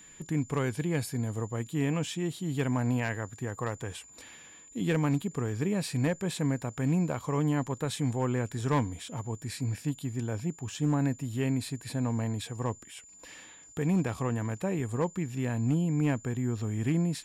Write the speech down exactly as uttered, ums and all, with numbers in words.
Την Προεδρία στην Ευρωπαϊκή Ένωση έχει η Γερμανία, αγαπητοί ακροατές. Η Γερμανική Προεδρία συνέπεσε με τα πενήντα χρόνια από τα συμβόλαια της Ρώμης, από τη συνθήκη δηλαδή που σήμανε τη γέννηση της Ενωμένης Ευρώπης. πενήντα χρόνια μετά η Ευρώπη διανύει μια περίοδο ειρήνης